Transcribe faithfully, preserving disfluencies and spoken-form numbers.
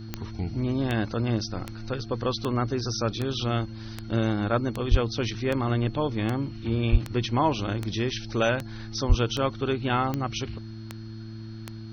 Nie, nie, to nie jest tak. To jest po prostu na tej zasadzie, że y, radny powiedział coś wiem, ale nie powiem i być może gdzieś w tle są rzeczy, o których ja na przykład